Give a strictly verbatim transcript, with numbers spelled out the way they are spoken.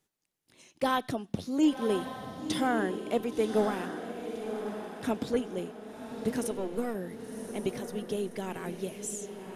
God completely turned everything around. Completely. Because of a word and because we gave God our yes.